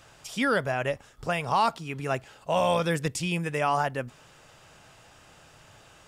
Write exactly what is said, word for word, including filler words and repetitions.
hear about it. Playing hockey, you'd be like, oh, there's the team that they all had to